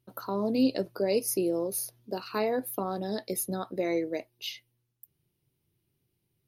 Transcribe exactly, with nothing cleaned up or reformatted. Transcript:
A colony of grey seals, the higher fauna is not very rich.